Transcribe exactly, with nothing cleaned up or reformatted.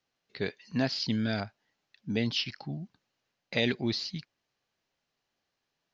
Que Nassima Benchicou, elle aussi